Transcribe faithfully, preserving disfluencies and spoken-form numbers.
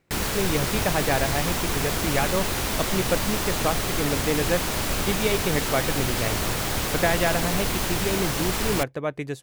इसमें यह भी कहा जा रहा है कि तेजस्वी यादव अपनी पत्नी के स्वास्थ्य के मद्देनजर सीबीआई के हेडक्वार्टर नहीं जाएंगे। बताया जा रहा है कि सीबीआई ने दूसरी मर्तबा तेजस्वी